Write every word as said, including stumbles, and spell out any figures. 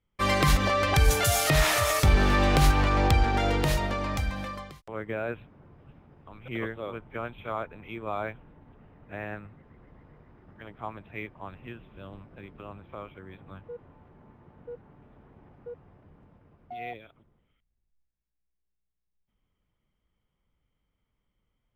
Boy, guys, I'm here with Gunshot and Eli, and we're gonna commentate on his film that he put on his Photo Show recently. Yeah.